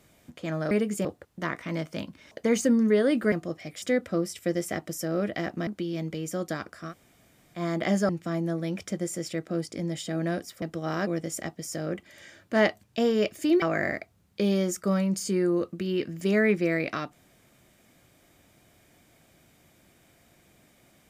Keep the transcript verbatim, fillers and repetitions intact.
cantaloupe, great example, that kind of thing. There's some really great sample picture post for this episode at my bee and basil dot com. And as I'll find the link to the sister post in the show notes for my blog or this episode. But a female flower is going to be very, very up.